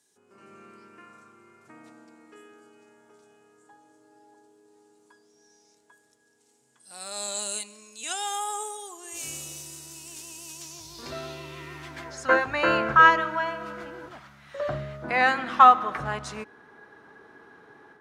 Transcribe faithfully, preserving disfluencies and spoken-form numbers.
Let me hide away and hope of let you